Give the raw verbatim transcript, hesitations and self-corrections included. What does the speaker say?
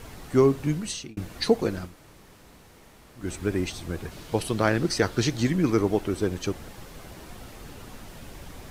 gördüğümüz şeyin çok önemli gözümde değiştirmedi. Boston Dynamics yaklaşık yirmi yıldır robot üzerine çalışıyor.